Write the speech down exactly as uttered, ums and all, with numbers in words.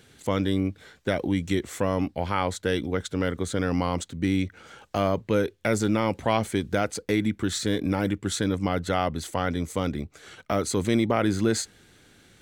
funding that we get from Ohio State, Wexner Medical Center, and Moms to Be. Uh, but as a nonprofit, that's eighty percent, ninety percent of my job is finding funding. Uh, so if anybody's listening,